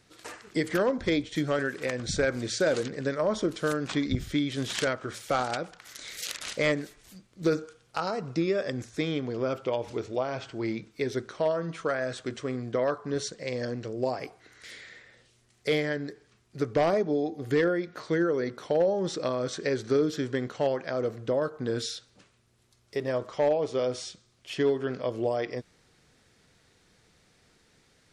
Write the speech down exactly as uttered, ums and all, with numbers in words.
If you're on page two hundred seventy-seven, and then also turn to Ephesians chapter five, and the idea and theme we left off with last week is a contrast between darkness and light. And the Bible very clearly calls us, as those who've been called out of darkness, it now calls us children of light. And